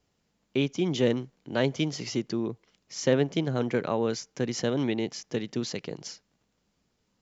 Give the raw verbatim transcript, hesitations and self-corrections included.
eighteen Jan nineteen sixty two, seventeen hundred hours thirty seven minutes thirty two seconds